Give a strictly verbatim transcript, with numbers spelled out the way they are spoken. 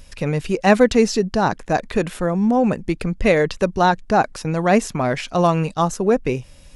him if he ever tasted duck that could for a moment be compared to the black ducks in the rice marsh along the Ossawippi.